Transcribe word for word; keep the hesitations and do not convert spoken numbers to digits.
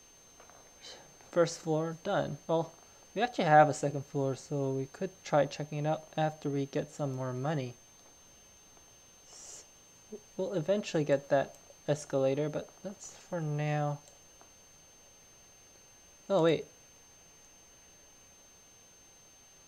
First floor done. Well, we actually have a second floor, so we could try checking it out after we get some more money. We'll eventually get that escalator, but that's for now. Oh wait.